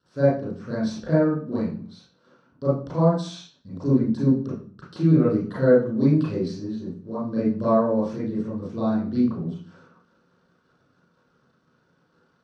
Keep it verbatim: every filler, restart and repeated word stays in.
effect of transparent wings, but parts, including two peculiarly curved wing cases, if one may borrow a figure from the Flying Beagles,